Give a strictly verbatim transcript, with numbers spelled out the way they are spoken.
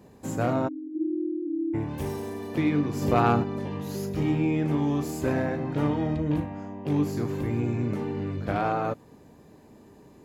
Sai pelos fatos que nos cercam, o seu fim nunca